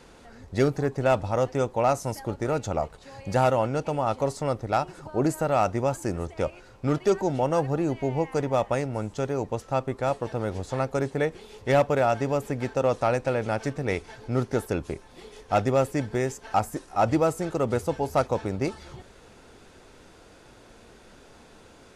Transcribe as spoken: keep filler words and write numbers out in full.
ଯେଉଁଥିରେ ଥିଲା ଭାରତୀୟ କଳା ସଂସ୍କୃତିର ଝଲକ ଯାହାର ଅନ୍ୟତମ ଆକର୍ଷଣ ଥିଲା ଓଡ଼ିଶାର ଆଦିବାସୀ ନୃତ୍ୟ ନୃତ୍ୟକୁ ମନଭରି ଉପଭୋଗ କରିବା ପାଇଁ ମଞ୍ଚରେ ଉପସ୍ଥାପିକା ପ୍ରଥମେ ଘୋଷଣା କରିଥିଲେ ଏହାପରେ ଆଦିବାସୀ ଗୀତର ତାଳେ ତାଳେ ନାଚିଥିଲେ ନୃତ୍ୟଶିଳ୍ପୀ ଆଦିବାସୀ ବେଶ ଆଦିବାସୀଙ୍କର ବେଶ ପୋଷାକ ପିନ୍ଧି